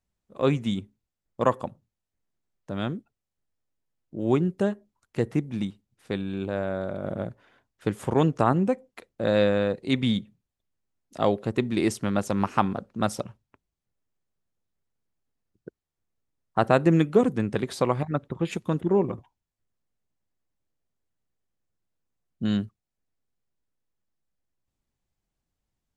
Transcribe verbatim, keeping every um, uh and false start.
اي دي، رقم. تمام. وانت كاتب لي في ال في الفرونت عندك اي بي، او كاتب لي اسم مثلا محمد مثلا. هتعدي من الجارد، انت ليك صلاحية انك تخش الكنترولر. امم.